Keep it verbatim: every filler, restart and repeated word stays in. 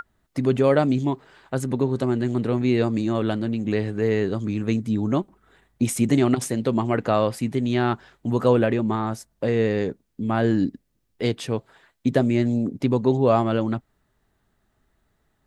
Tipo, yo ahora mismo, hace poco justamente encontré un video mío hablando en inglés de dos mil veintiuno y sí tenía un acento más marcado, sí tenía un vocabulario más eh, mal hecho y también tipo conjugaba mal algunas